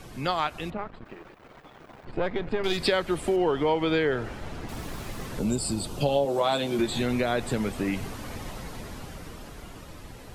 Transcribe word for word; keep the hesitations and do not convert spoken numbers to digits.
not intoxicated. Second Timothy chapter four, go over there. And this is Paul writing to this young guy, Timothy.